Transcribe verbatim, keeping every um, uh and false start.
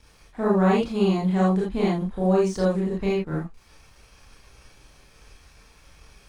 Her right hand held the pen poised over the paper.